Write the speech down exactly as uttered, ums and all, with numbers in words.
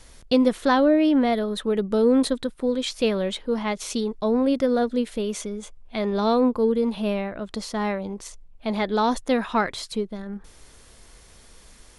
In the flowery meadows were the bones of the foolish sailors who had seen only the lovely faces and long golden hair of the sirens, and had lost their hearts to them.